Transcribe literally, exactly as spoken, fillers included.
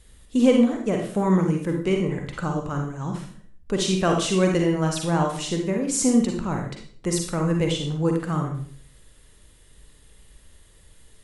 He had not yet formally forbidden her to call upon Ralph, but she felt sure that unless Ralph should very soon depart, this prohibition would come.